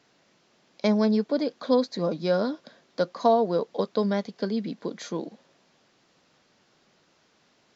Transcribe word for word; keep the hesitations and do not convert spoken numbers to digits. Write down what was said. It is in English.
and when you put it close to your ear, the call will automatically be put through.